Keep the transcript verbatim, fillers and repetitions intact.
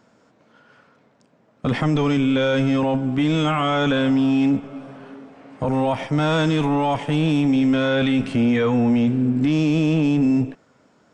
الحمد لله رب العالمين الرحمن الرحيم مالك يوم الدين